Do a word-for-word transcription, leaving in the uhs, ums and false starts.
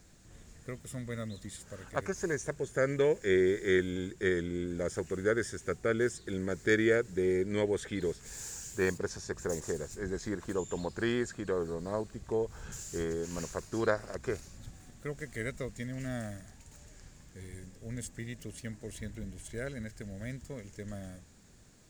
Creo que son buenas noticias para que... ¿A qué se le está apostando eh, el, el, las autoridades estatales en materia de nuevos giros de empresas extranjeras? Es decir, giro automotriz, giro aeronáutico, eh, manufactura, ¿a qué? Creo que Querétaro tiene una, eh, un espíritu cien por ciento industrial en este momento. El tema